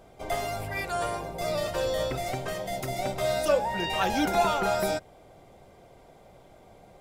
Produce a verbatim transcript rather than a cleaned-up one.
So flip, are you done?